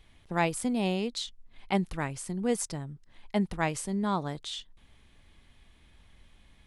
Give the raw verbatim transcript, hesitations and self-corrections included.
thrice in age, and thrice in wisdom, and thrice in knowledge.